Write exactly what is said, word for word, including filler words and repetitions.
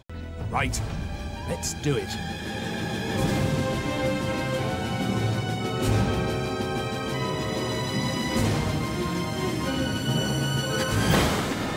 Right, let's do it.